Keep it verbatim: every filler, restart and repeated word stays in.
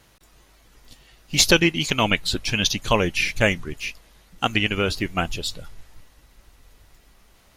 He studied economics at Trinity College, Cambridge, and the University of Manchester.